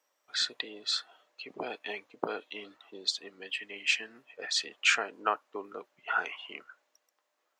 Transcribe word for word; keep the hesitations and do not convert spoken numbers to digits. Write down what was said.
Mercedes capered and capered in his imagination as he tried not to look behind him.